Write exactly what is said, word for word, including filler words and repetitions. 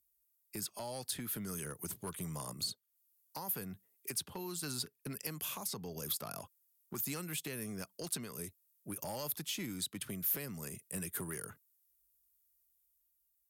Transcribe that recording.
is all too familiar with working moms. Often, it's posed as an impossible lifestyle, with the understanding that ultimately, we all have to choose between family and a career.